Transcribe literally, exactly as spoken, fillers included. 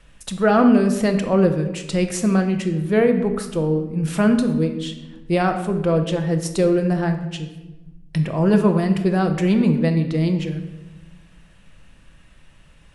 Mister Brownlow sent Oliver to take some money to the very bookstall in front of which the Artful Dodger had stolen the handkerchief, and Oliver went without dreaming of any danger.